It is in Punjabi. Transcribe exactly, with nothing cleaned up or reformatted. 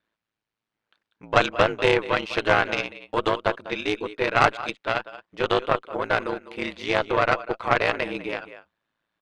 ਬਲਬਨ ਦੇ ਵੰਸ਼ਜਾਂ ਨੇ ਉਦੋਂ ਤੱਕ ਦਿੱਲੀ ਉੱਤੇ ਰਾਜ ਕੀਤਾ ਜਦੋਂ ਤੱਕ ਉਹਨਾਂ ਨੂੰ ਖਿਲਜੀਆਂ ਦੁਆਰਾ ਉਖਾੜਿਆ ਨਹੀਂ ਗਿਆ।